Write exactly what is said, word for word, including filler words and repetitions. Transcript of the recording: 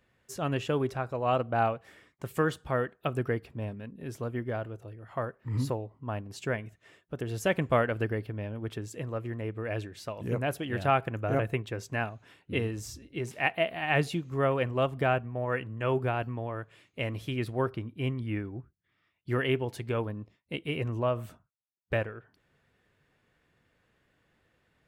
On the show, we talk a lot about the first part of the Great Commandment is love your God with all your heart, mm-hmm. soul, mind, and strength. But there's a second part of the Great Commandment, which is and love your neighbor as yourself. Yep. And that's what you're yeah. talking about, yep. I think, just now, mm-hmm. is is a, a, as you grow and love God more and know God more, and he is working in you, you're able to go and, and love better.